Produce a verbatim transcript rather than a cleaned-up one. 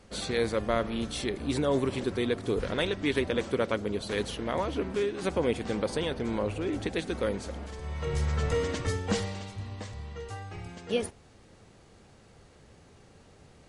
się zabawić i znowu wrócić do tej lektury. A najlepiej, jeżeli ta lektura tak będzie sobie trzymała, żeby zapomnieć o tym basenie, o tym morzu i czytać do końca. Jest